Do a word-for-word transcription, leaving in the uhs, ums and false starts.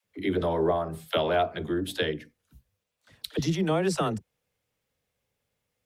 even though Iran fell out in the group stage. But did you notice, Ant,